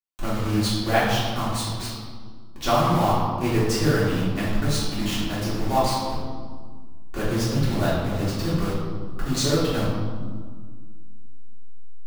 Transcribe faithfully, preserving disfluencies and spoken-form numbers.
from these rash counsels. John Locke hated tyranny and persecution as a philosopher, but his intellect and his temper preserved him.